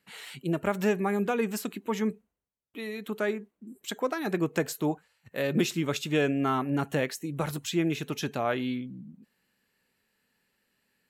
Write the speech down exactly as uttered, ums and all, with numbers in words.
I naprawdę mają dalej wysoki poziom tutaj przekładania tego tekstu, myśli właściwie na, na tekst i bardzo przyjemnie się to czyta i